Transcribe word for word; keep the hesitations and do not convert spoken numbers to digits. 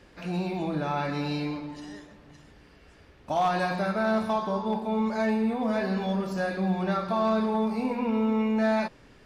العليم. قال فما خطبكم أيها المرسلون قالوا إنا